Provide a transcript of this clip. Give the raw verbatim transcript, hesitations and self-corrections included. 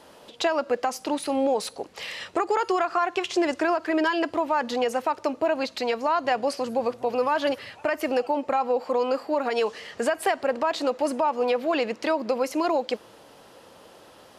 щелепи та струсом мозку. Прокуратура Харківщини відкрила кримінальне провадження за фактом перевищення влади або службових повноважень працівником правоохоронних органів. За це передбачено позбавлення волі від трьох до восьми років.